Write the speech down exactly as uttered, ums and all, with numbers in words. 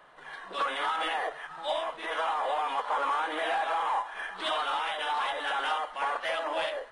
दुनिया में वो बिगड़ा हुआ मुसलमान मिलेगा जो ला इलाहा इल्लल्लाह पढ़ते हुए